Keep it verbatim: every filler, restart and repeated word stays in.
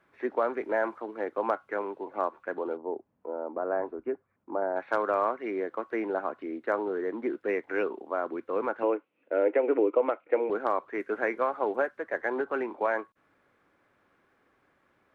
Sứ quán Việt Nam không hề có mặt trong cuộc họp tại Bộ Nội vụ uh, Ba Lan tổ chức, mà sau đó thì có tin là họ chỉ cho người đến dự tiệc rượu vào buổi tối mà thôi. Uh, trong cái buổi có mặt trong buổi họp thì tôi thấy có hầu hết tất cả các nước có liên quan.